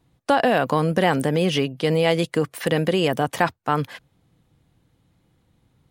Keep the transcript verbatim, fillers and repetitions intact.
Åtta ögon brände mig i ryggen när jag gick upp för den breda trappan